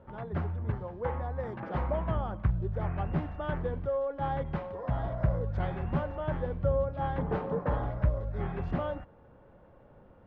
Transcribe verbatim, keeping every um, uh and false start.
Now listen to me now, wait a lecture, come on. The Japanese man, them don't like. Chinese man, man, them don't like. English man.